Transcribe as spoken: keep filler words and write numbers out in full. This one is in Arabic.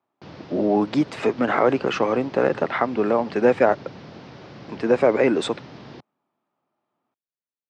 وجيت في من حوالي كشهرين تلاتة الحمد لله قمت دافع قمت دافع باقي الاقساط